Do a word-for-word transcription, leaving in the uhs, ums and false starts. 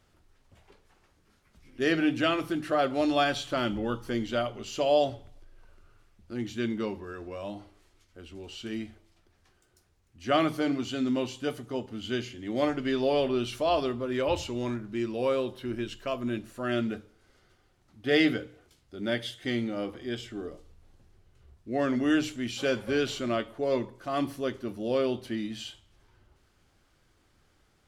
David and Jonathan tried one last time to work things out with Saul. Things didn't go very well, as we'll see. Jonathan was in the most difficult position. He wanted to be loyal to his father, but he also wanted to be loyal to his covenant friend David, the next king of Israel. Warren Wiersbe said this, and I quote, "Conflict of loyalties